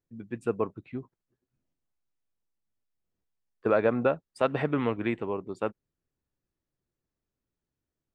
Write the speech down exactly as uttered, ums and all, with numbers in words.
بيتزا باربيكيو تبقى جامده. ساعات بحب المارجريتا برضو ساعات.